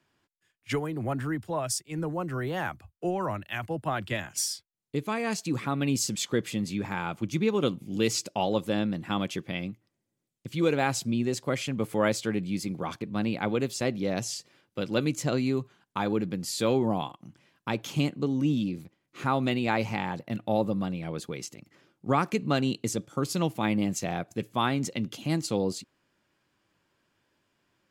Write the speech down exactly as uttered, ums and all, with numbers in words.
Join Wondery Plus in the Wondery app or on Apple Podcasts. If I asked you how many subscriptions you have, would you be able to list all of them and how much you're paying? If you would have asked me this question before I started using Rocket Money, I would have said yes, but let me tell you, I would have been so wrong. I can't believe how many I had and all the money I was wasting. Rocket Money is a personal finance app that finds and cancels